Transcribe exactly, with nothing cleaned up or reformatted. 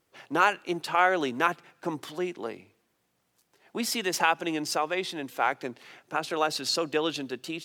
Not entirely, not completely. We see this happening in salvation, in fact, and Pastor Les is so diligent to teach